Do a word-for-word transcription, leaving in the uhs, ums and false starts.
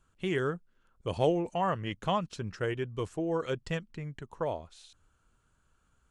Here, the whole army concentrated before attempting to cross.